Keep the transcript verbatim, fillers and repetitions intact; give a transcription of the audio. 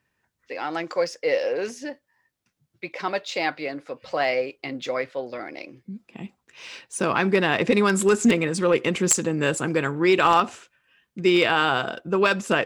The online course is Become a Champion for Play and Joyful Learning. Okay. So I'm going to, if anyone's listening and is really interested in this, I'm going to read off the uh, the website